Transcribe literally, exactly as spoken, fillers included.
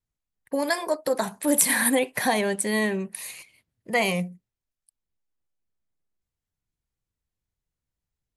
보는 것도 나쁘지 않을까, 요즘. 네.